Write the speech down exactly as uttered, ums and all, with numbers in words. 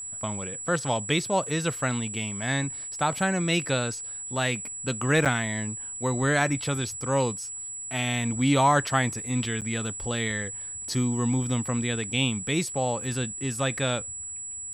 fun with it. First of all, baseball is a friendly game, man. Stop trying to make us like the gridiron where we're at each other's throats and we are trying to injure the other player to remove them from the other game. Baseball is a is like a